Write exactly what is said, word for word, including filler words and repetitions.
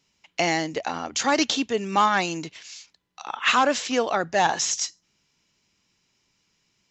and uh, try to keep in mind uh, how to feel our best